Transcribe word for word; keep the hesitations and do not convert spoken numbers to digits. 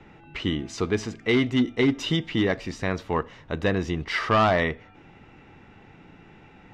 P. So this is A D, A T P actually stands for adenosine tri